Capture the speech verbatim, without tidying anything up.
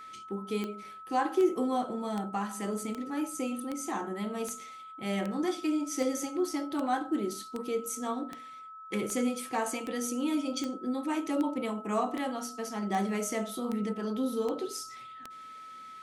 Porque, claro que uma, uma parcela sempre vai ser influenciada, né? Mas é, não deixa que a gente seja cem por cento tomado por isso, porque senão, é, se a gente ficar sempre assim, a gente não vai ter uma opinião própria, a nossa personalidade vai ser absorvida pela dos outros,